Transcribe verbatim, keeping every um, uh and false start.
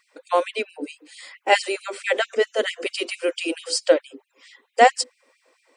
a comedy movie, as we were fed up with the repetitive routine of study. That's